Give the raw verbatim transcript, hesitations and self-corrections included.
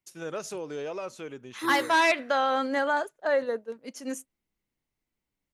üstüne nasıl oluyor? Yalan söyledi şimdi. Ay pardon yalan söyledim. Üçünüz